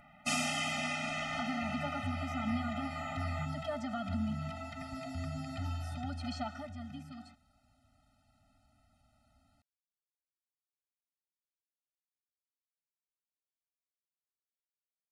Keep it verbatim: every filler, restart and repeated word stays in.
अगर राधिका का फोटो सामने आ गया तो क्या जवाब दूंगी? सोच विशाखा, जल्दी सोच।